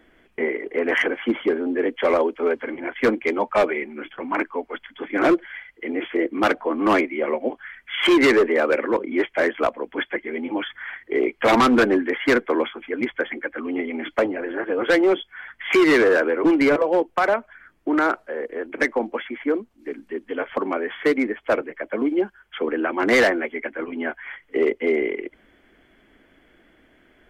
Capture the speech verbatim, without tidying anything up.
eh, el ejercicio de un derecho a la autodeterminación que no cabe en nuestro marco constitucional. En ese marco no hay diálogo, sí debe de haberlo, y esta es la propuesta que venimos eh, clamando en el desierto los socialistas en Cataluña y en España desde hace dos años. Sí debe de haber un diálogo para una eh, recomposición de, de, de la forma de ser y de estar de Cataluña, sobre la manera en la que Cataluña eh, eh,